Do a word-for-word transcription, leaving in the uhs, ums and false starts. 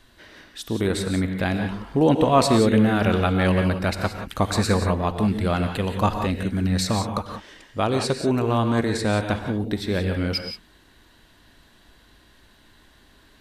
Studiossa nimittäin luontoasioiden äärellä me olemme tästä kaksi seuraavaa tuntia aina kello kaksikymmentä saakka. Välissä kuunnellaan merisäätä, uutisia ja myös